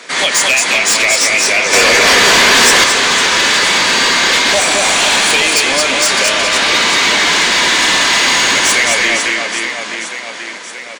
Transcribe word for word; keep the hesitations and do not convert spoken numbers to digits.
What's that? That's Scott's Saturday. Phase one is done. Next thing I'll do, I'll do, I'll do, I'll do, I'll do, I'll do.